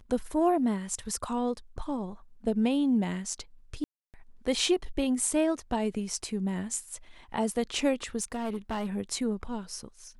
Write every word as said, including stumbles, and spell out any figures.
The foremast was called Paul, the mainmast Peter. The ship being sailed by these two masts, as the church was guided by her two apostles.